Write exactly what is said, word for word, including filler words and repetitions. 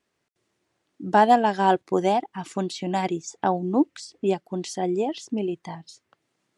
Va delegar el poder a funcionaris eunucs i a consellers militars.